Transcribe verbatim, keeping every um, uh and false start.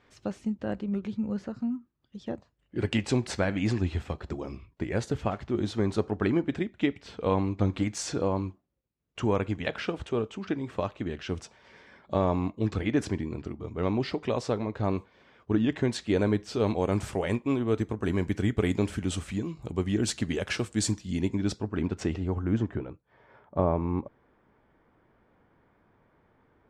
Was sind da die möglichen Ursachen, Richard? Ja, da geht es um zwei wesentliche Faktoren. Der erste Faktor ist, wenn es ein Problem im Betrieb gibt, ähm, dann geht es ähm, zu einer Gewerkschaft, zu einer zuständigen Fachgewerkschaft ähm, und redet mit ihnen drüber. Weil man muss schon klar sagen, man kann, oder ihr könnt gerne mit ähm, euren Freunden über die Probleme im Betrieb reden und philosophieren, aber wir als Gewerkschaft, wir sind diejenigen, die das Problem tatsächlich auch lösen können. Ähm,